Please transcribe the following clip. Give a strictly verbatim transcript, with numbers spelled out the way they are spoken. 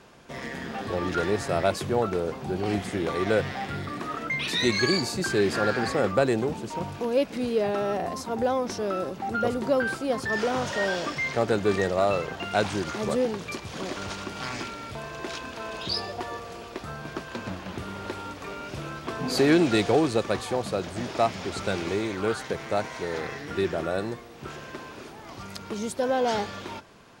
On lui donnait sa ration de, de nourriture. Et le, ce qui est gris ici, on appelle ça un baleineau, c'est ça? Oui, puis euh, elle sera blanche. Euh, une beluga aussi, elle sera blanche. Euh... Quand elle deviendra euh, adulte. Adulte, ouais. C'est une des grosses attractions, ça, du parc Stanley, le spectacle des baleines. Et justement, la,